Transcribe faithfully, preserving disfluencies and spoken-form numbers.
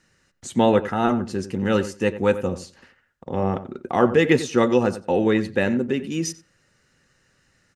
smaller conferences can really stick with us. Uh, our biggest struggle has always been the Big East.